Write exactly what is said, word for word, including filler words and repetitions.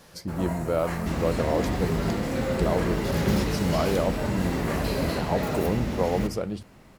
gegeben werden, die Leute rausspringen. Ich glaube, zumal ja auch der Hauptgrund, warum es eigentlich